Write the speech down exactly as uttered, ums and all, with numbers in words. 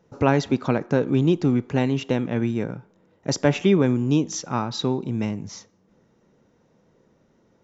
supplies we collected, we need to replenish them every year, especially when needs are so immense.